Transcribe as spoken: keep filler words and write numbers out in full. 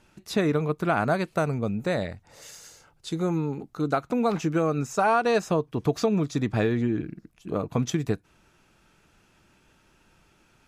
해체 이런 것들을 안 하겠다는 건데 지금 그 낙동강 주변 쌀에서 또 독성 물질이 발 검출이 됐.